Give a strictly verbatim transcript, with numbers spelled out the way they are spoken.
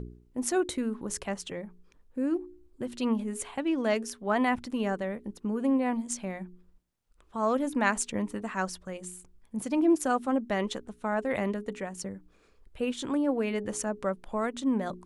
And so too was Kester, who, lifting his heavy legs one after the other and smoothing down his hair, followed his master into the house place, and sitting himself on a bench at the farther end of the dresser, patiently awaited the supper of porridge and milk